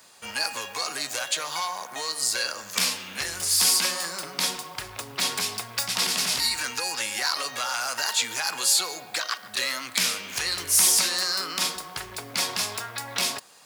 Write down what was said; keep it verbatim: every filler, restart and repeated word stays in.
Never believed that your heart was ever missing. Even though the alibi that you had was so goddamn convincing.